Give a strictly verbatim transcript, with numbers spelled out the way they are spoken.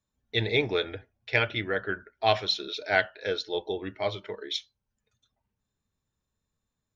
In England, county record offices act as local repositories.